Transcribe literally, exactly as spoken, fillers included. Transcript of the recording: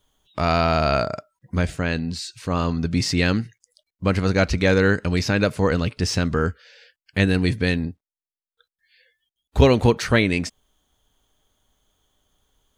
uh, my friends from the B C M. A bunch of us got together and we signed up for it in like December. And then we've been quote unquote training